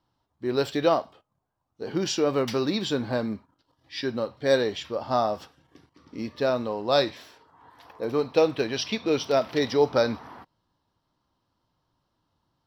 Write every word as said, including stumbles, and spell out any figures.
be lifted up, that whosoever believes in him should not perish, but have eternal life. Now don't turn to it, just keep those, that page open.